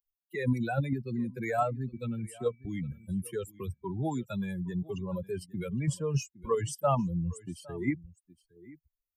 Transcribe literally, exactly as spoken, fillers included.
και μιλάνε για τον Δημητριάδη που ήταν ανιψιός, που είναι ανιψιός του Πρωθυπουργού, ήταν γενικός γραμματέας της κυβερνήσεως, προϊστάμενος της ΕΕΠ